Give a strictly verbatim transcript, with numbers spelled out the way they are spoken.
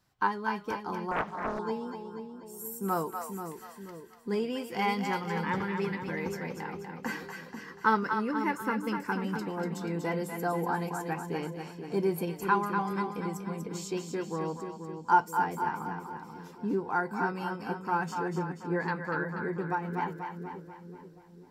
I like it a lot. Holy smoke. Ladies and gentlemen, I'm going to be in Aquarius right now. Um, you have something coming towards you that is so unexpected. It is a tower moment. It is going to shake your world upside down. You are coming across your, your emperor, your divine man.